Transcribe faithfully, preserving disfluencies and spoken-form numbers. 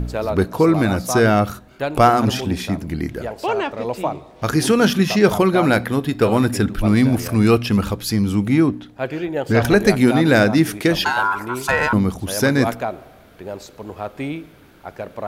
בכל מנצח פעם שלישית גלידה. החיסון השלישי יכול גם להקנות יתרון אצל פנויים ופנויות שמחפשים זוגיות. בהחלט הגיוני להעדיף קשר או מחוסנת